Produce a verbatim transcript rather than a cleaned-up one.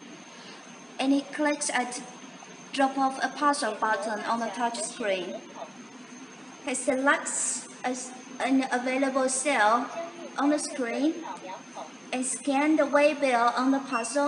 and he clicks at drop off a parcel button on the touch screen. He selects a, an available cell on the screen and scans the weight bill on the parcel